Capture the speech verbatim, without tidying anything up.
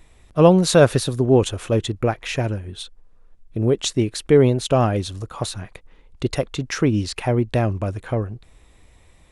Along the surface of the water floated black shadows, in which the experienced eyes of the Cossack detected trees carried down by the current.